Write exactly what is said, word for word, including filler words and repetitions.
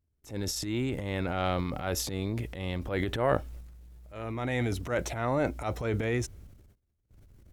Tennessee, and um, I sing and play guitar. Uh, my name is Brett Talent. I play bass.